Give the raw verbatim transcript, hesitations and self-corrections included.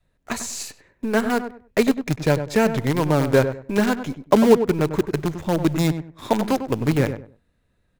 ꯑꯁ, ꯅꯍꯥꯛ ꯑꯌꯨꯛꯀꯤ ꯆꯥꯛ ꯆꯥꯗ꯭ꯔꯤꯉꯩ ꯃꯃꯥꯡꯗ ꯅꯍꯥꯛꯀꯤ ꯑꯃꯣꯠꯄ ꯅꯈꯨꯠ ꯑꯗꯨ ꯐꯥꯎꯕꯗꯤ ꯍꯥꯝꯗꯣꯛꯂꯝꯕ ꯌꯥꯏ꯫